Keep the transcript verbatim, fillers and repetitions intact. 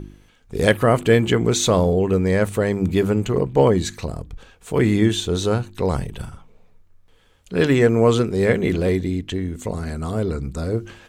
The aircraft engine was sold and the airframe given to a boys' club for use as a glider. Lillian wasn't the only lady to fly an island, though.